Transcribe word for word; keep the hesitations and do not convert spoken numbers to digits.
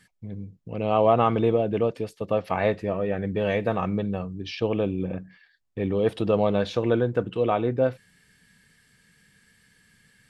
مم. وانا وانا اعمل ايه بقى دلوقتي يا اسطى؟ طيب في حياتي اه يعني بعيدا عن منا الشغل ال- اللي وقفته ده، ما انا الشغل اللي انت بتقول عليه ده